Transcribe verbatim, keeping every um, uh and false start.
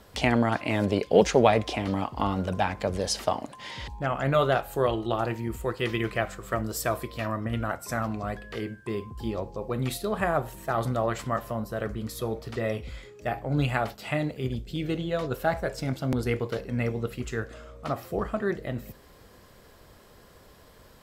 camera and the ultra-wide camera on the back of this phone. Now, I know that for a lot of you, four K video capture from the selfie camera may not sound like a big deal, but when you still have one thousand dollar smartphones that are being sold today that only have ten eighty p video, the fact that Samsung was able to enable the feature on a four hundred